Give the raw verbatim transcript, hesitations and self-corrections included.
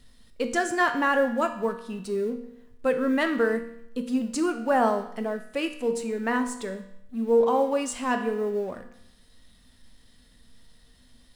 It does not matter what work you do, but remember, if you do it well and are faithful to your master, you will always have your reward.